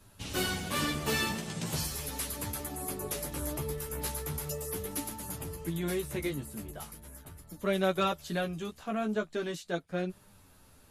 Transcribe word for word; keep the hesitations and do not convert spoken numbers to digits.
브이오에이 세계뉴스입니다. 우크라이나가 지난주 탈환 작전을 시작한